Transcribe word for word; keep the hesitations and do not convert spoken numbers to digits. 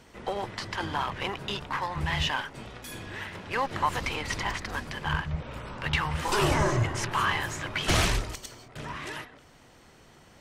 ought to love in equal measure. Your poverty is testament to that, but your voice inspires the people.